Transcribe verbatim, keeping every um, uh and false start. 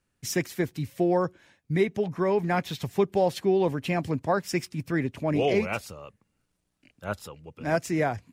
six fifty-four. Maple Grove, not just a football school, over Champlain Park, sixty-three to twenty-eight. Whoa, that's a that's a whooping. That's yeah,